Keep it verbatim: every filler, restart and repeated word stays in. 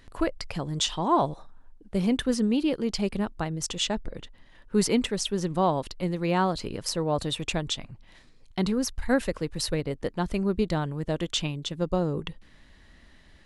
Quit Kellynch Hall! The hint was immediately taken up by Mister Shepherd, whose interest was involved in the reality of Sir Walter's retrenching, and who was perfectly persuaded that nothing would be done without a change of abode.